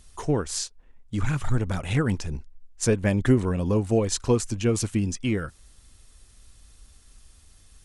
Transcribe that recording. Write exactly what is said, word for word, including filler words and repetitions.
"Course, you have heard about Harrington," said Vancouver in a low voice close to Josephine's ear.